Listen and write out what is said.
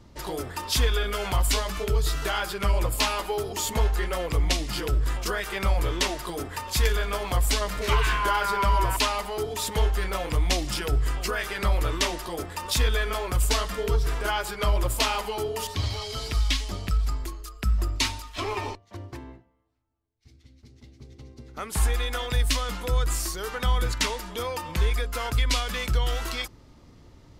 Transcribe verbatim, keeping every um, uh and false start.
Chilling on my front porch, dodging all the five oh, smoking on the mojo, drinking on the loco. Chilling on my front porch, dodging all the five oh, smoking on the mojo, drinking on the loco. Chilling on the front porch, dodging all the five ohs. I'm sitting on the front porch, serving all this coke dope. Nigga talking about they gon' kick.